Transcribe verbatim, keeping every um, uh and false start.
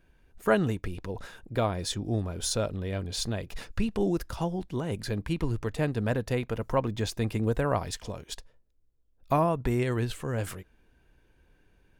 Friendly people, guys who almost certainly own a snake, people with cold legs, and people who pretend to meditate but are probably just thinking with their eyes closed. Our beer is for everyone.